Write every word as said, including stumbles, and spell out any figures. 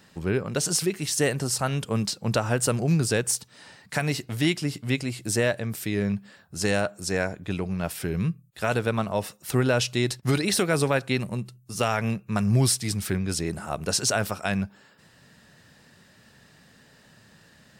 will. Und das ist wirklich sehr interessant und unterhaltsam umgesetzt. Kann ich wirklich, wirklich sehr empfehlen. Sehr, sehr gelungener Film. Gerade wenn man auf Thriller steht, würde ich sogar so weit gehen und sagen, man muss diesen Film gesehen haben. Das ist einfach ein